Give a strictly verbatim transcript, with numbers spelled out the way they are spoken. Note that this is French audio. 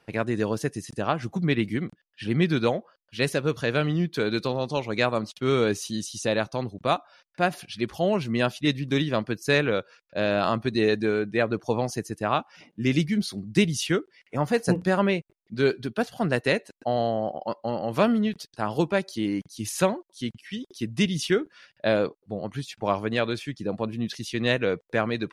regarder des recettes, et cetera. Je coupe mes légumes, je les mets dedans, je laisse à peu près vingt minutes de temps en temps, je regarde un petit peu si, si ça a l'air tendre ou pas. Paf, je les prends, je mets un filet d'huile d'olive, un peu de sel, euh, un peu d'herbes de, de, de Provence, et cetera. Les légumes sont délicieux et en fait, ça te permet de ne pas te prendre la tête. En, en, en vingt minutes, tu as un repas qui est, qui est sain, qui est cuit, qui est délicieux. Euh, bon, en plus, tu pourras revenir dessus, qui d'un point de vue nutritionnel euh, permet de